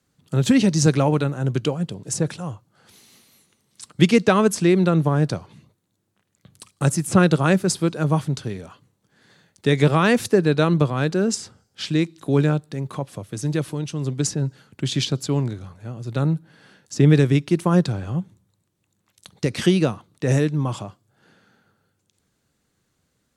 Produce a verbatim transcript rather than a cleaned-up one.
Und natürlich hat dieser Glaube dann eine Bedeutung, ist ja klar. Wie geht Davids Leben dann weiter? Als die Zeit reif ist, wird er Waffenträger. Der Gereifte, der dann bereit ist, schlägt Goliath den Kopf ab. Wir sind ja vorhin schon so ein bisschen durch die Station gegangen. Ja? Also dann sehen wir, der Weg geht weiter. Ja? Der Krieger, der Heldenmacher.